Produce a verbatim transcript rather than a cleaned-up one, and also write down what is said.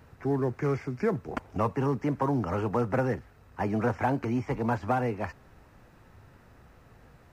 Tú no pierdes el tiempo. No pierdo el tiempo nunca, no se puede perder. Hay un refrán que dice que más vale gastar